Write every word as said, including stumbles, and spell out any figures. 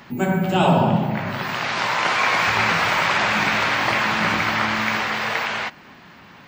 McDowell.